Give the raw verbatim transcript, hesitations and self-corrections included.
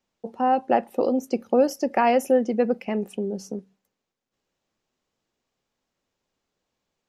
Europa bleibt für uns die größte Geißel, die wir bekämpfen müssen.